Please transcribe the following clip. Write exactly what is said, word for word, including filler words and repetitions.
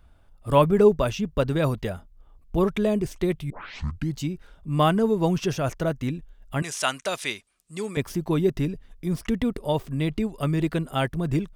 रॉबिडौपाशी पदव्या होत्या, Portland state युनिव्हर्सिटीची मानववंशशास्त्रातील आणि सांता फे, न्यू मेक्सिको येथील इन्स्टिट्यूट ऑफ नेटिव्ह अमेरिकन आर्टमधील